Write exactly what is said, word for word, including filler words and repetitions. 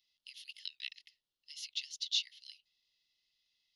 "If we come back," I suggested cheerfully.